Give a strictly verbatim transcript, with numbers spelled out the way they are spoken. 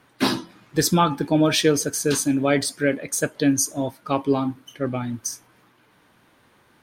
This marked the commercial success and widespread acceptance of Kaplan turbines.